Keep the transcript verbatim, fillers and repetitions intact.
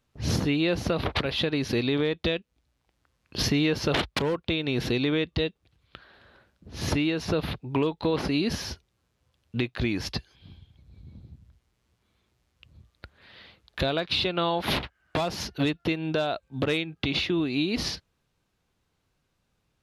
C S F pressure is elevated, C S F protein is elevated, C S F glucose is decreased. Collection of pus within the brain tissue is